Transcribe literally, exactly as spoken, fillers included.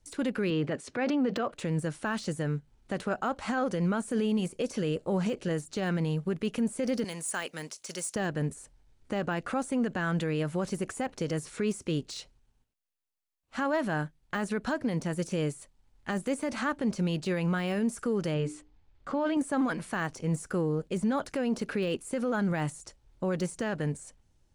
would agree that spreading the doctrines of fascism that were upheld in Mussolini's Italy or Hitler's Germany would be considered an incitement to disturbance, thereby crossing the boundary of what is accepted as free speech. However, as repugnant as it is, as this had happened to me during my own school days, calling someone fat in school is not going to create civil unrest or a disturbance.